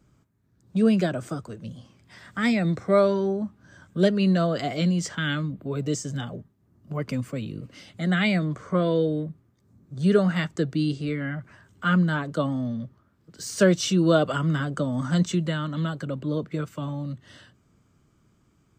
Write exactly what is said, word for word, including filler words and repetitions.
you ain't got to fuck with me. I am pro. Let me know at any time where this is not working for you. And I am pro. You don't have to be here. I'm not going to search you up. I'm not going to hunt you down. I'm not going to blow up your phone.